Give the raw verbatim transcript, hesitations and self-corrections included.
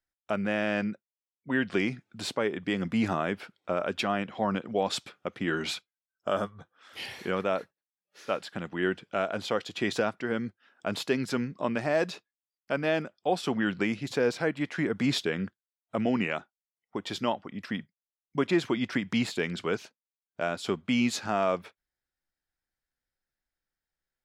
And then, weirdly, despite it being a beehive, uh, a giant hornet wasp appears. Um, you know, that that's kind of weird. Uh, and starts to chase after him and stings him on the head. And then, also weirdly, he says, how do you treat a bee sting? Ammonia, which is not what you treat, which is what you treat bee stings with. Uh, so bees have